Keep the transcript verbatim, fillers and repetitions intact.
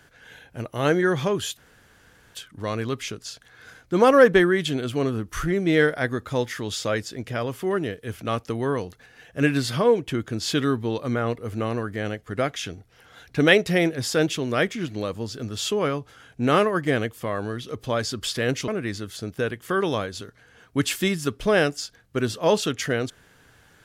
And I'm your host, Ronnie Lipschutz. The Monterey Bay region is one of the premier agricultural sites in California, if not the world, and it is home to a considerable amount of non-organic production. To maintain essential nitrogen levels in the soil, non-organic farmers apply substantial quantities of synthetic fertilizer, which feeds the plants but is also transported